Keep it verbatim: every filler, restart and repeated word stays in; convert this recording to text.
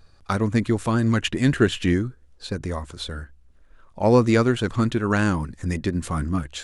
"I don't think you'll find much to interest you," said the officer. "All of the others have hunted around, and they didn't find much,"